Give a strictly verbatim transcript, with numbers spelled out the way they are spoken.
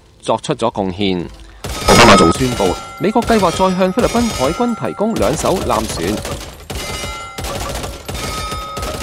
作出咗貢獻。奧巴馬仲宣布，美國計劃再向菲律賓海軍提供兩艘艦船。